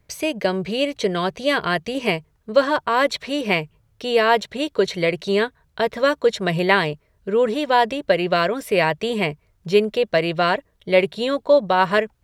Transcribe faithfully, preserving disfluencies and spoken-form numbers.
से गंभीर चुनौतियाँ आती हैं, वह आज भी हैं, कि आज भी कुछ लड़कियाँ, अथवा कुछ महिलाएँ, रूढ़िवादी परिवारों से आती हैं, जिनके परिवार, लड़कियों को बाहर